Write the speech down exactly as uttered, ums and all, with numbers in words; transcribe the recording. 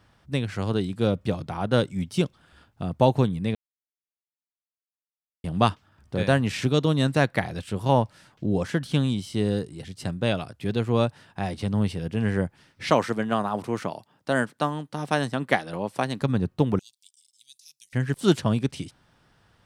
那个时候的一个表达的语境，呃，包括你那个行吧，对。但是你时隔多年再改的时候，我是听一些也是前辈了，觉得说，哎，这些东西写的真的是少时文章拿不出手。但是当他发现想改的时候，发现根本就动不了笔，因为它本身是自成一个体系。